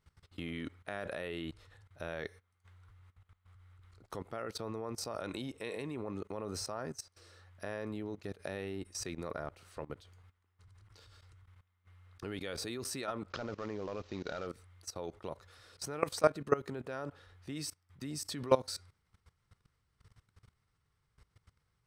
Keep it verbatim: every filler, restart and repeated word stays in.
you add a uh, comparator on the one side, on e any one, one of the sides, and you will get a signal out from it. There we go. So you'll see I'm kind of running a lot of things out of this whole clock. So now that I've slightly broken it down, these these two blocks